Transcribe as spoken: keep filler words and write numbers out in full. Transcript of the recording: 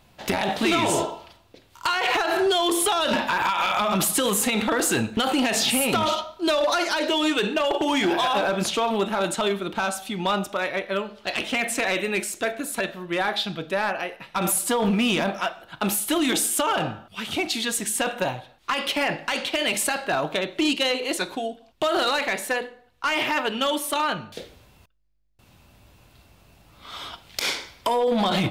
Dad, please. No. I have no son. I, I, I'm still the same person. Nothing has changed. Stop. No, I, I don't even know who you are. I, I've been struggling with how to tell you for the past few months, but I, I don't. I can't say I didn't expect this type of reaction. But Dad, I, I'm still me. I'm, I, I'm still your son. Why can't you just accept that? I can. I can accept that. Okay, be gay is a cool. But like I said, I have a no son. Oh my